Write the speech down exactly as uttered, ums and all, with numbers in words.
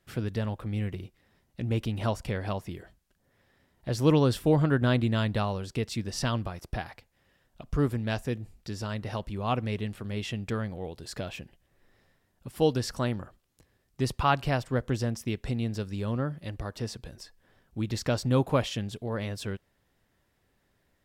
for the dental community and making healthcare healthier. As little as four hundred ninety-nine dollars gets you the Soundbites pack, a proven method designed to help you automate information during oral discussion. A full disclaimer: this podcast represents the opinions of the owner and participants. We discuss no questions or answers.